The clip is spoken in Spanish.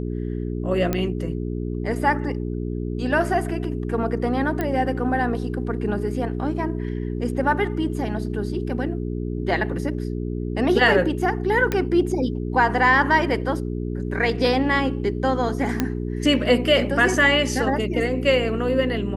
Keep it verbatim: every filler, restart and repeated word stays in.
obviamente. Exacto. Y luego, ¿sabes qué? Que como que tenían otra idea de cómo era México porque nos decían, oigan, este, va a haber pizza. Y nosotros, sí, qué bueno, ya la conocemos. ¿En México hay Claro, pizza? Claro que hay pizza, y cuadrada, y de todo, rellena, y de todo, o sea. sí, es que Entonces, pasa la eso, verdad es que que creen es... que uno vive en el